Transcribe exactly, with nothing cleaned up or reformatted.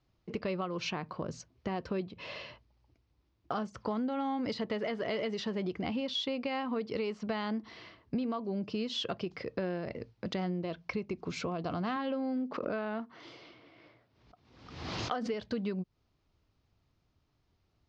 politikai valósághoz. Tehát, hogy azt gondolom, és hát ez, ez, ez is az egyik nehézsége, hogy részben mi magunk is, akik ö, gender kritikus oldalon állunk, ö, azért tudjuk